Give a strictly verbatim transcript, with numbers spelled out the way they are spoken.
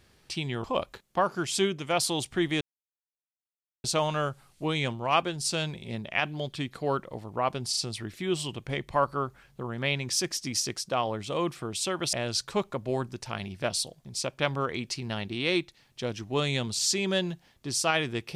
eighteen-year hook. Parker sued the vessel's previous owner, William Robinson, in Admiralty Court over Robinson's refusal to pay Parker the remaining sixty-six dollars owed for his service as cook aboard the tiny vessel. In September eighteen ninety-eight, Judge William Seaman decided the